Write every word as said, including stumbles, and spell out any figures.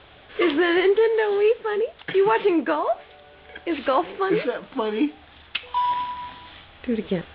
Is the Nintendo Wii funny? You watching golf? Is golf funny? Is that funny? Do it again.